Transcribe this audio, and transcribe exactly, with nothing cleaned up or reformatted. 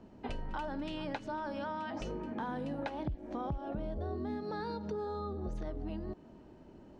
All of me, it's all yours. Are you ready for rhythm in my blues? Every